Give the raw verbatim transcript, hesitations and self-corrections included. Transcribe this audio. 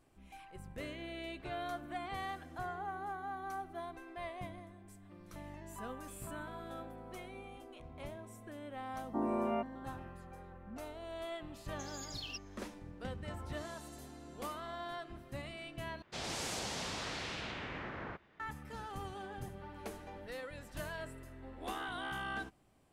It's bigger than other man's, so it's something else that I will not mention. But there's just one thing I, I could. There is just one.